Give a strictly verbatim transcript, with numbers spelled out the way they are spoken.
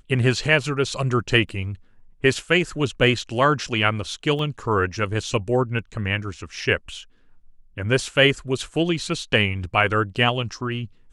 In his hazardous undertaking, his faith was based largely on the skill and courage of his subordinate commanders of ships, and this faith was fully sustained by their gallantry,